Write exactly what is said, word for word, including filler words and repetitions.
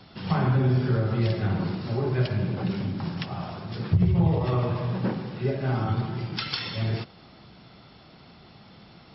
Prime Minister of Vietnam. Now, what does that mean? Uh, the people of Vietnam